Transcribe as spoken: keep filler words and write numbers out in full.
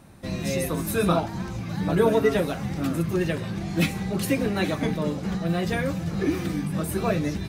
シストのツーマン両方出ちゃうから、ずっと出ちゃうからもう来てくんなきゃ本当俺泣いちゃうよ。すごいね